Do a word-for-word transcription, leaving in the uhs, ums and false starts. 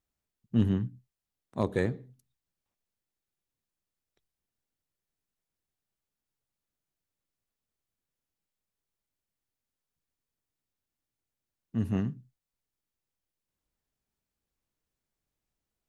Ujú. Ok. Ujú.